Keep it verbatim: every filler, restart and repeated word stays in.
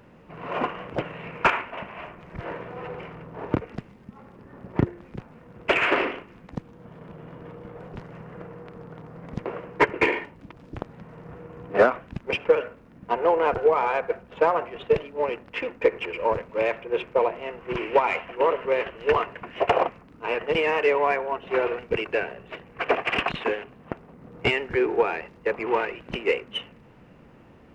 Yeah? Mister President, I know not why, but Salinger said he wanted two pictures autographed to this fella Andrew White. He autographed one. I haven't any idea why he wants the other one, but he does. It's uh, Andrew White, W Y E T H.